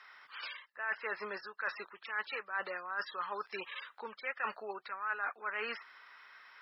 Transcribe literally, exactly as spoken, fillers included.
Ghasia zimezuka siku chache baada ya waasi wa Houthi kumteka mkuu wa utawala wa Rais